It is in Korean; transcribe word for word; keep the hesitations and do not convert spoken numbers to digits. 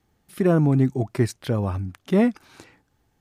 필하모닉 오케스트라와 함께